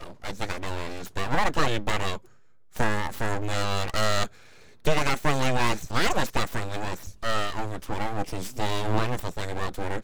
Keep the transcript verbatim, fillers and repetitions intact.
I think I know what it is, but I'm gonna call you Beto for, for now. Uh, dude I got friendly with, I almost got friendly with, uh, over Twitter, which is the wonderful thing about Twitter.